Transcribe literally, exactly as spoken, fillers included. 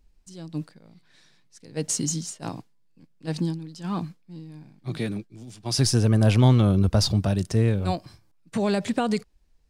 dire. Donc, euh, est-ce qu'elle va être saisie, ça, l'avenir nous le dira. Mais, euh... Ok, donc vous pensez que ces aménagements ne, ne passeront pas l'été euh... Non. Pour la plupart des